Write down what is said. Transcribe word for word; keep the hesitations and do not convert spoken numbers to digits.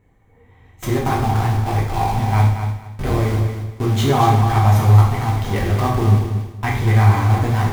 ศิลปะของการปล่อยของนะครับโดยคุณชิออนคาบาสวัตนะครับเขียนแล้วก็คุณอากิระรัตนา